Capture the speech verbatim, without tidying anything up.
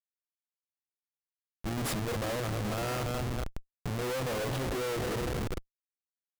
Sí, hermano, muy bueno, eso que